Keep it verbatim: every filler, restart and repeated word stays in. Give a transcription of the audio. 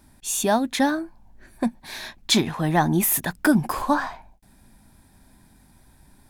嚣张，哼，只会让你死得更快。